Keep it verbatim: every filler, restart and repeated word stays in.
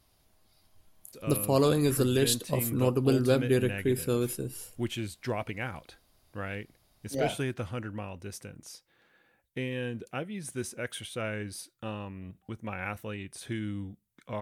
The following is a list of notable web directory negative, services, which is dropping out, right? Especially yeah. at the hundred mile distance. And I've used this exercise um, with my athletes who are,